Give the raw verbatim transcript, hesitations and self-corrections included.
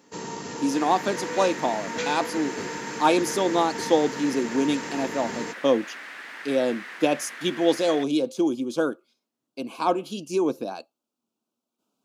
He's an offensive play caller, absolutely. I am still not sold he's a winning N F L head coach. And that's, people will say, oh, well, he had Tua, he was hurt. And how did he deal with that?